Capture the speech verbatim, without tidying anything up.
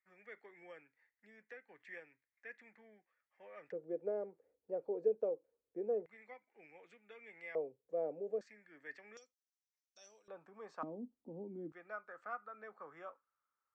hướng về cội nguồn như Tết cổ truyền, Tết Trung thu, Hội ẩm thực Việt Nam, Nhạc hội dân tộc tiến hành quyên góp ủng hộ giúp đỡ người nghèo và mua vaccine gửi về trong nước. Đại hội lần thứ mười sáu của Hội người Việt Nam tại Pháp đã nêu khẩu hiệu